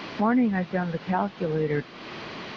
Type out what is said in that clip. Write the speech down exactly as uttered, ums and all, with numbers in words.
This morning I found the calculator